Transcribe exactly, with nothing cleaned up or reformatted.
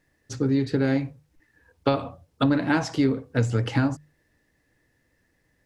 with you today, but I'm going to ask you as the counselor